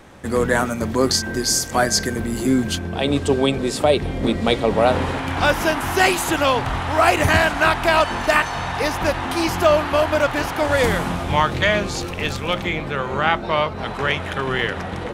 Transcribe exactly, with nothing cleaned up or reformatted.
Go down in the books, this fight's going to be huge. I need to win this fight with Mike Alvarado. A sensational right-hand knockout. That is the keystone moment of his career. Marquez is looking to wrap up a great career.